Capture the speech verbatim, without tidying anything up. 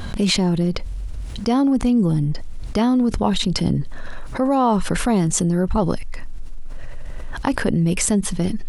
They shouted, "Down with England! Down with Washington! Hurrah for France and the Republic!" I couldn't make sense of it.